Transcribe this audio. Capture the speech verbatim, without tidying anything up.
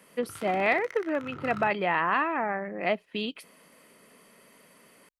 Certo para mim trabalhar, é fixo.